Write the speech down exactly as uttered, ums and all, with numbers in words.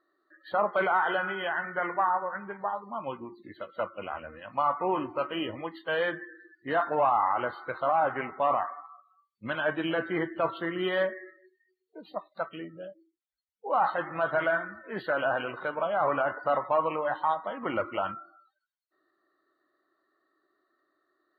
شرط الأعلمية عند البعض وعند البعض ما موجود في شرط الأعلمية. ما طول فقيه مجتهد يقوى على استخراج الفرع من أدلته التفصيلية يصح تقليده. واحد مثلا يسأل أهل الخبرة يا هو الأكثر فضل وإحاطة، يقول له فلان